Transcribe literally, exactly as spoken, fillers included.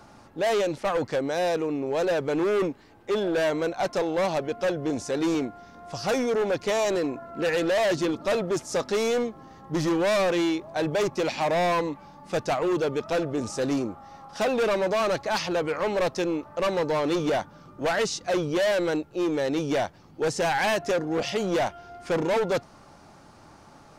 لا ينفعك مال ولا بنون إلا من أتى الله بقلب سليم. فخير مكان لعلاج القلب السقيم بجوار البيت الحرام فتعود بقلب سليم. خلي رمضانك أحلى بعمرة رمضانية، وعش أياما إيمانية وساعات روحية في الروضة